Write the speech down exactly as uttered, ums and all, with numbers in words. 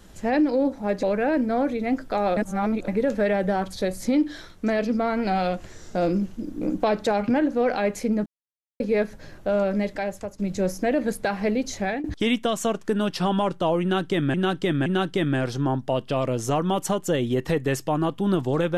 Ցեն ու հաջորը նոր իրենք կազմակերպը վերադարձրեցին մերժման պատճառն էլ, որ այցի եւ ներկայացված միջոցները վստահելի չեն։ Երիտասարդ կնոջ համար տարօրինակ է մերժման պատճառը, զարմացած է, եթե դեսպանատունը որևէ